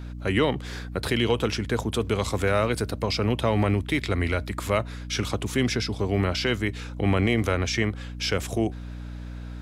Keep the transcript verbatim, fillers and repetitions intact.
היום נתחיל לראות על שלטי חוצות ברחבי הארץ את הפרשנות האומנותית למילה תקווה של חטופים ששוחררו מהשבי, אומנים ואנשים שהפכו